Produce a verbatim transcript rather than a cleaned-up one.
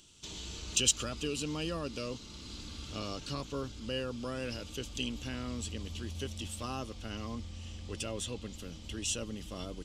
Just crap that was in my yard though. Uh, copper bear bright, I had fifteen pounds, it gave me three fifty-five a pound, which I was hoping for three seventy-five.